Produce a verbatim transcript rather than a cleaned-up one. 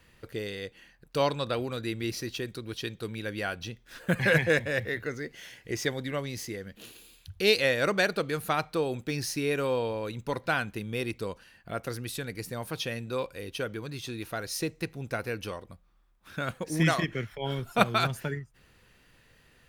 che torno da uno dei miei seicento duecentomila viaggi così, e siamo di nuovo insieme. E eh, Roberto, abbiamo fatto un pensiero importante in merito alla trasmissione che stiamo facendo, e cioè abbiamo deciso di fare sette puntate al giorno. Sì, una... sì, per forza, dobbiamo stare in...